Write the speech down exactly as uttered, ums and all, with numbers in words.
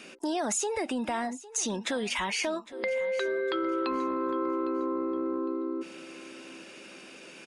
你有新的订单，请注意查收。